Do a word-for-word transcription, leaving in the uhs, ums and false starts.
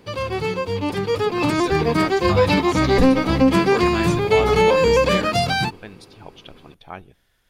Florenz ist die Hauptstadt von Italien.